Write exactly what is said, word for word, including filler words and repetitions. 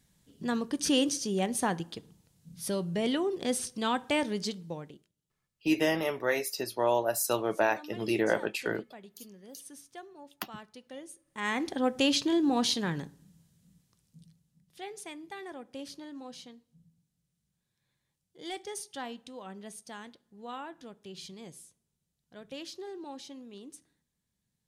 നമുക്ക് ചേഞ്ച് ചെയ്യാൻ സാധിക്കും. So balloon is not a rigid body. He then embraced his role as silverback and leader of a troop. പഠിക്കുന്നത് system of particles and rotational motion ആണ്. Friends, എന്താണ് rotational motion? Let us try to understand what rotation is. Rotational motion means